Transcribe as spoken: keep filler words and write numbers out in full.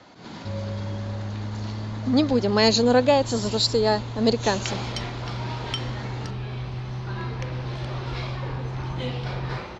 Не будем, моя жена ругается за то, что я американца.